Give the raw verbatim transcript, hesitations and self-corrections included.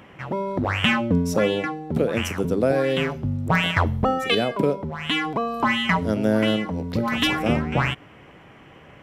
So put into the delay, into the output, and then we'll click onto that.